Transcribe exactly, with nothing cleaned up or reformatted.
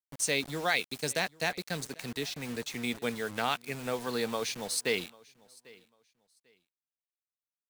say, you're right, because that, that becomes the conditioning that you need when you're not in an overly emotional state.